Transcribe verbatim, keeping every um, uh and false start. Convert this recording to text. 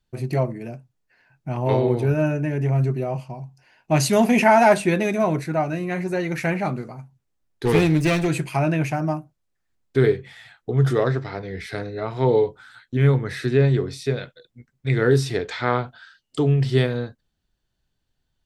我去钓鱼的，然后我觉哦，得那个地方就比较好啊。西蒙菲沙大学那个地方我知道，那应该是在一个山上，对吧？所以你对。们今天就去爬的那个山吗？对，我们主要是爬那个山，然后因为我们时间有限，那个而且它冬天